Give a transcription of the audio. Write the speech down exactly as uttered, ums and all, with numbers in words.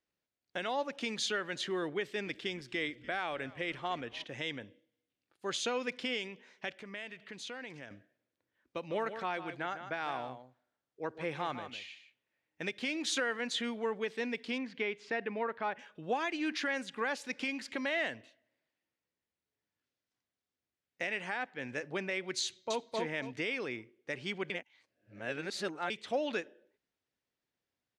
And all the king's servants who were within the king's gate bowed and paid homage to Haman, for so the king had commanded concerning him. But Mordecai would not bow or pay homage. And the king's servants who were within the king's gate said to Mordecai, "Why do you transgress the king's command?" And it happened that when they would spoke to him daily, that he would, he told it